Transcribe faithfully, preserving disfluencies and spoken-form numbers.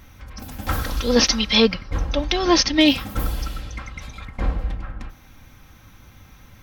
Don't do this to me, pig! Don't do this to me!